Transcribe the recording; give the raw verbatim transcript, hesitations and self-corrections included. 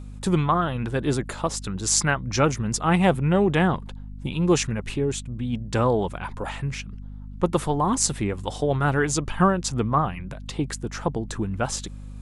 To the mind that is accustomed to snap judgments, I have no doubt the Englishman appears to be dull of apprehension, but the philosophy of the whole matter is apparent to the mind that takes the trouble to investigate.